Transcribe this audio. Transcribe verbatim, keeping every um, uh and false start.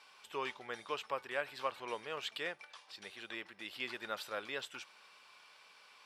στο Οικουμενικός Πατριάρχης Βαρθολομαίος και συνεχίζονται οι επιτυχίες για την Αυστραλία στους